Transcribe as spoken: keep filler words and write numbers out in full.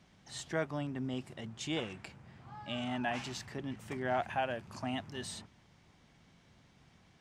struggling to make a jig, and I just couldn't figure out how to clamp this